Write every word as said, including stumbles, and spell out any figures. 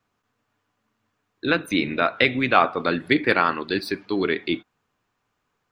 L'azienda è guidata dal veterano del settore e